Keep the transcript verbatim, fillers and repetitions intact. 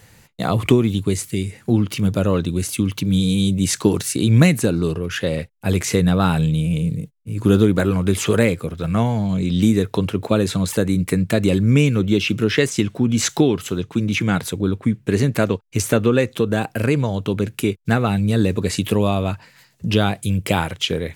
autori di queste ultime parole, di questi ultimi discorsi. In mezzo a loro c'è Alexei Navalny. I curatori parlano del suo record, no? Il leader contro il quale sono stati intentati almeno dieci processi, il cui discorso del quindici marzo, quello qui presentato, è stato letto da remoto perché Navalny all'epoca si trovava già in carcere.